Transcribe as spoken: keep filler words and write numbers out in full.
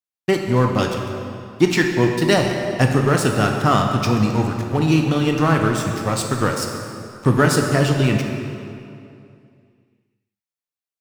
Fit your budget. Get your quote today at Progressive dot com to join the over twenty-eight million drivers who trust Progressive. Progressive Casualty Insurance.